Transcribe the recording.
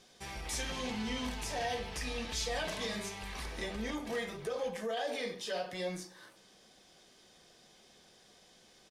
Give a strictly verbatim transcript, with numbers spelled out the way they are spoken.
Two new tag team champions in New Breed, the Double Dragon champions.